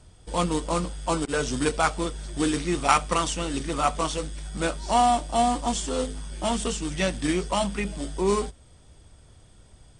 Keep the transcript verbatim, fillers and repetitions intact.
On ne on, on ne les oublie pas que oui, l'église va prendre soin, l'église va prendre soin, mais on, on, on, se, on se souvient d'eux, on prie pour eux.